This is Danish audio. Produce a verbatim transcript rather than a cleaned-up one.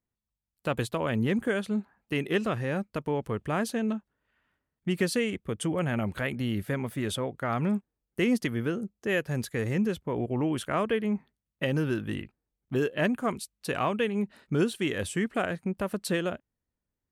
der består af en hjemkørsel. Det er en ældre herre, der bor på et plejecenter. Vi kan se på turen, han er omkring de femogfirs år gammel. Det eneste, vi ved, det er, at han skal hentes på urologisk afdeling. Andet ved vi ikke. Ved ankomst til afdelingen mødes vi af sygeplejersken, der fortæller,